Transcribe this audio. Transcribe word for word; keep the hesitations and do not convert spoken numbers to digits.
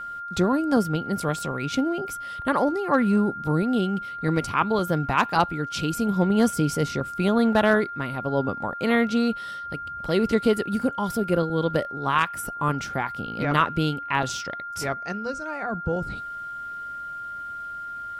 during those maintenance restoration weeks, not only are you bringing your metabolism back up, you're chasing homeostasis, you're feeling better, you might have a little bit more energy, like play with your kids. You can also get a little bit lax on tracking and yep. not being as strict. Yep. And Liz and I are both